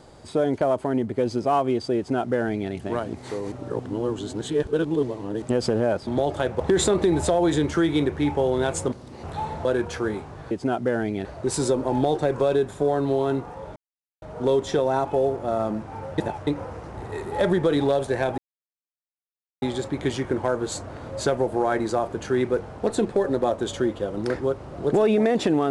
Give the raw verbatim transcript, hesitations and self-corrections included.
Southern California because it's obviously it's not bearing anything. Right, so your open Miller was this. Yeah, but a little already. Yes, it has. Multi. Here's something that's always intriguing to people, and that's the budded tree. It's not bearing it. This is a, a multi-budded four in one, low chill apple. Um, I think everybody loves to have these just because you can harvest several varieties off the tree. But what's important about this tree, Kevin? What, what, what's well, important? You mentioned one.